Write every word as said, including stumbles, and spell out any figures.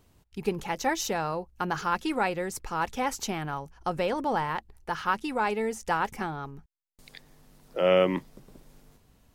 You can catch our show on the Hockey Writers podcast channel, available at the hockey writers dot com. Um,